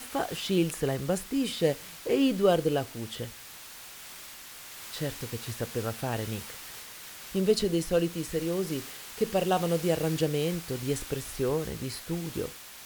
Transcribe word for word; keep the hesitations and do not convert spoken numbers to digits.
Shields la imbastisce e Edward la cuce. Certo che ci sapeva fare Nick. Invece dei soliti seriosi che parlavano di arrangiamento, di espressione, di studio,